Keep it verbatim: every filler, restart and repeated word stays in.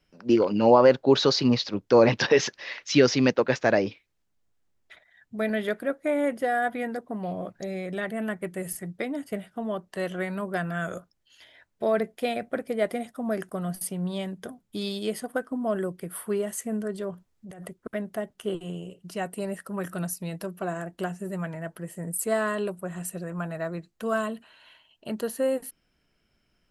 digo, no va a haber cursos sin instructor, entonces sí o sí me toca estar ahí. Bueno, yo creo que ya viendo como eh, el área en la que te desempeñas, tienes como terreno ganado. ¿Por qué? Porque ya tienes como el conocimiento y eso fue como lo que fui haciendo yo. Date cuenta que ya tienes como el conocimiento para dar clases de manera presencial, lo puedes hacer de manera virtual. Entonces,